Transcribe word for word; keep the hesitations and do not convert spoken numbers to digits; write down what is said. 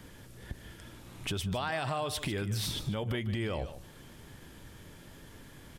Just buy a house, kids. No big deal.